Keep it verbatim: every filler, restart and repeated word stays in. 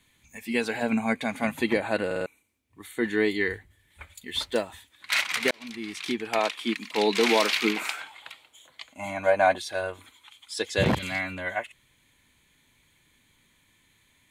If you guys are having a hard time trying to figure out how to refrigerate your your stuff, I got one of these. Keep it hot, keep them cold. They're waterproof. And right now I just have six eggs in there, and they're actually